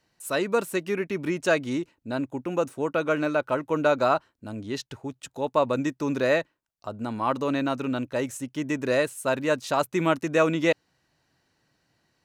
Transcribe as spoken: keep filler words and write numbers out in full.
Cyber security ಬ್ರೀಚಾಗಿ ನನ್ ಕುಟುಂಬದ್ ಫೋಟೋಗಳ್ನೆಲ್ಲ ಕಳ್ಕೊಂಡಾಗ ನಂಗ್ ಎಷ್ಟ್ ಹುಚ್ಚ್ ಕೋಪ ಬಂದಿತ್ತೂಂದ್ರೆ ಅದ್ನ ಮಾಡ್ದೋನೇನಾದ್ರೂ ನನ್ ಕೈಗ್ ಸಿಕ್ಕಿದ್ದಿದ್ರೆ ಸರ್ಯಾದ್ ಶಾಸ್ತಿ ಮಾಡ್ತಿದ್ದೆ ಅವ್ನಿಗೆ.